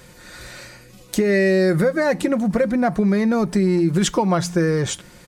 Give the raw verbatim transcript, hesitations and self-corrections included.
Και βέβαια εκείνο που πρέπει να πούμε είναι ότι βρισκόμαστε